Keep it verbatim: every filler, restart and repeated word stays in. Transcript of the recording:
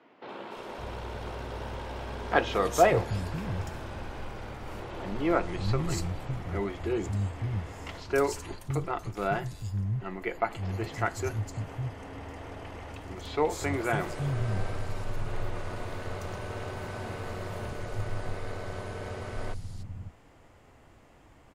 I just saw a bale. I knew I'd missed something. I always do. Still, we'll put that there, and we'll get back into this tractor. And we'll sort things out.